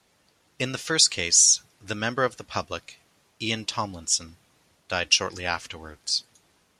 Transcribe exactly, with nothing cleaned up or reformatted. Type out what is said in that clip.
In the first case, the member of the public, Ian Tomlinson, died shortly afterwards.